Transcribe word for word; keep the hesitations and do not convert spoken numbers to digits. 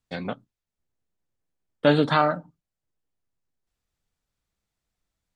年的，但是它